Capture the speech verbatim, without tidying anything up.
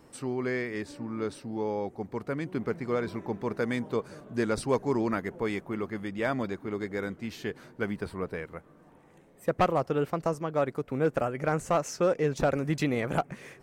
Sole e sul suo comportamento, in particolare sul comportamento della sua corona, che poi è quello che vediamo ed è quello che garantisce la vita sulla Terra. Si è parlato del fantasmagorico tunnel tra il Gran Sasso e il Cerno di Ginevra.